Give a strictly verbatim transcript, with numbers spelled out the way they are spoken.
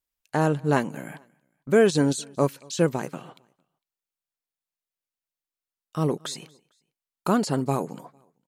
Al Langer. Versions of Survival. Aluksi. Kansanvaunu.